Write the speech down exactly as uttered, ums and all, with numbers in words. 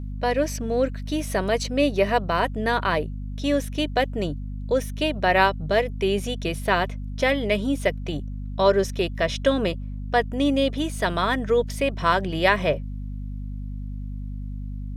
पर उस मूर्ख की समझ में यह बात न आई, कि उसकी पत्नी, उसके बरा बर तेज़ी के साथ चल नहीं सकती, और उसके कष्टों में, पत्नी ने भी समान रूप से भाग लिया है।